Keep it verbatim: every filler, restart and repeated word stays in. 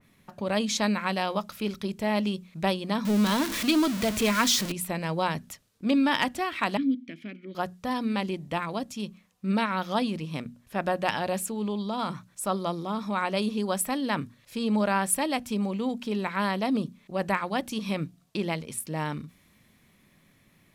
قريشا على وقف القتال بينهما لمدة عشر سنوات، مما أتاح له التفرغ التام للدعوة مع غيرهم. فبدأ رسول الله صلى الله عليه وسلم في مراسلة ملوك العالم ودعوتهم إلى الإسلام.